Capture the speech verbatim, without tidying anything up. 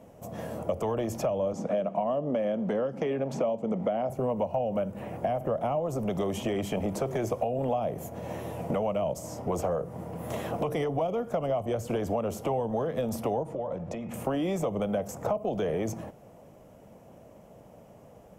Authorities tell us an armed man barricaded himself in the bathroom of a home, and after hours of negotiation, he took his own life. No one else was hurt. Looking at weather, coming off yesterday's winter storm, we're in store for a deep freeze over the next couple days.